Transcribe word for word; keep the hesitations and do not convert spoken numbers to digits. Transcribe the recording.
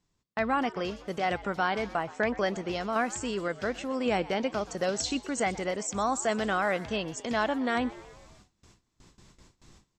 Ironically, the data provided by Franklin to the M R C were virtually identical to those she presented at a small seminar in Kings in autumn nine.